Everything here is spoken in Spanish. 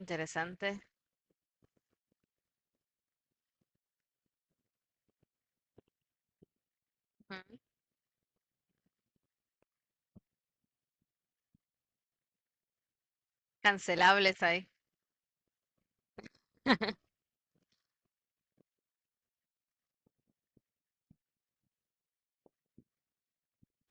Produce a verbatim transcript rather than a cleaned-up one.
Interesante. Ujú. Cancelables ahí.